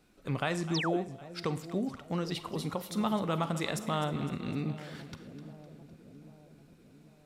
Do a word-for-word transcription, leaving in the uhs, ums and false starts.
im Reisebüro stumpf bucht, ohne sich großen Kopf zu machen? Oder machen Sie erstmal einen